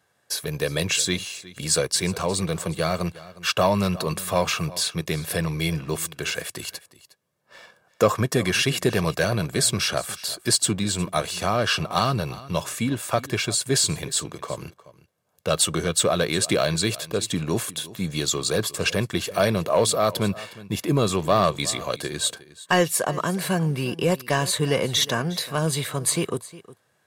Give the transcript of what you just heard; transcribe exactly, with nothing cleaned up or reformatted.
wenn der Mensch sich, wie seit Zehntausenden von Jahren, staunend und forschend mit dem Phänomen Luft beschäftigt. Doch mit der Geschichte der modernen Wissenschaft ist zu diesem archaischen Ahnen noch viel faktisches Wissen hinzugekommen. Dazu gehört zuallererst die Einsicht, dass die Luft, die wir so selbstverständlich ein- und ausatmen, nicht immer so war, wie sie heute ist. Als am Anfang die Erdgashülle entstand, war sie von C O zwei